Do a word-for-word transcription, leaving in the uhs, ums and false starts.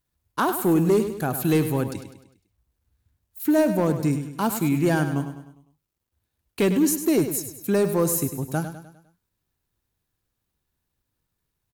Afọ ole ka Flavor dị? Flavor dị afọ iri anọ. Kedu steeti Flavor si pụta?